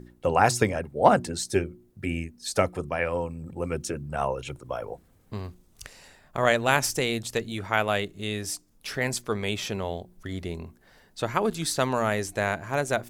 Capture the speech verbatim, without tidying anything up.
the last thing I'd want is to be stuck with my own limited knowledge of the Bible. Mm. All right, last stage that you highlight is transformational reading. So how would you summarize that? How does that